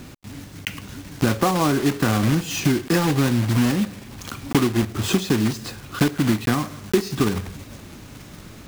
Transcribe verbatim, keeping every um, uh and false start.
La parole est à Monsieur Erwan Binet pour le groupe socialiste, républicain et citoyen.